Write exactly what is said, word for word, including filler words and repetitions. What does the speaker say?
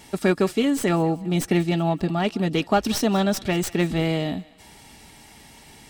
Foi o que eu fiz, eu me inscrevi no Open Mic, me dei quatro semanas para escrever